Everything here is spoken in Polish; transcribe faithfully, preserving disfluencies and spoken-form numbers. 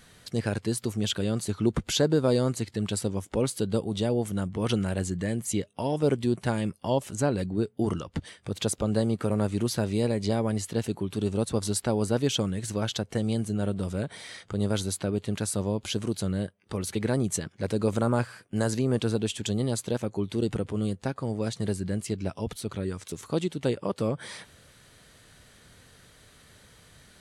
artystów mieszkających lub przebywających tymczasowo w Polsce do udziału w naborze na rezydencję Overdue Time Off zaległy urlop. Podczas pandemii koronawirusa wiele działań Strefy Kultury Wrocław zostało zawieszonych, zwłaszcza te międzynarodowe, ponieważ zostały tymczasowo przywrócone polskie granice. Dlatego w ramach, nazwijmy to, zadośćuczynienia Strefa Kultury proponuje taką właśnie rezydencję dla obcokrajowców. Chodzi tutaj o to,